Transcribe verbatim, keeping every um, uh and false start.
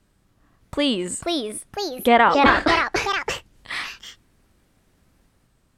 Please. Please. Please. Get up. Get up. Get up. Get up.